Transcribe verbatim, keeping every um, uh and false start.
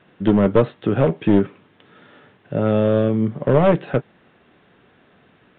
do my best to help you. Um, all right.